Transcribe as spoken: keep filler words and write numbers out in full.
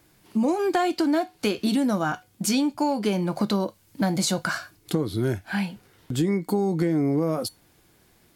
問題となっているのは人口減のことなんでしょうか。そうですね、はい、人口減は